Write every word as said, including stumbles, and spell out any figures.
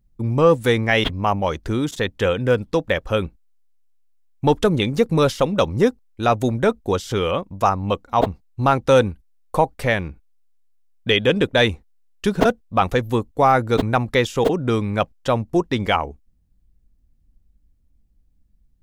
mơ về ngày mà mọi thứ sẽ trở nên tốt đẹp hơn. Một trong những giấc mơ sống động nhất là vùng đất của sữa và mật ong mang tên Cochrane. Để đến được đây, trước hết bạn phải vượt qua gần năm cây số đường ngập trong pudding gạo.